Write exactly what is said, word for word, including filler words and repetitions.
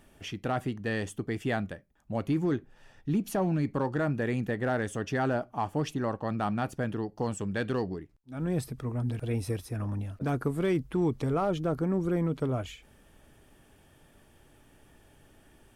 și trafic de stupefiante. Motivul? Lipsa unui program de reintegrare socială a foștilor condamnați pentru consum de droguri. Dar nu este program de reinserție în România. Dacă vrei tu, te lași, dacă nu vrei, nu te lași.